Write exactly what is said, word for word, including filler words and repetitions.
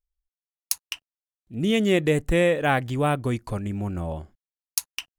Niĩ nyendete rangi wa ngoikoni mũno.